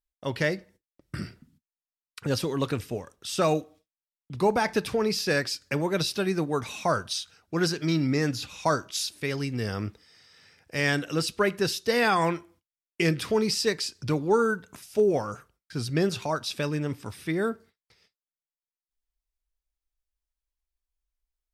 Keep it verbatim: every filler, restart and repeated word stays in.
Okay. That's what we're looking for. So go back to twenty-six, and we're going to study the word hearts. What does it mean, men's hearts failing them? And let's break this down. In twenty-six, the word for, because men's hearts failing them for fear.